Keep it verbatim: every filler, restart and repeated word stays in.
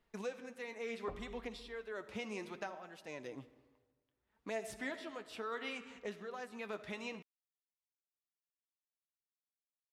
We live in a day and age where people can share their opinions without understanding. Man, spiritual maturity is realizing you have an opinion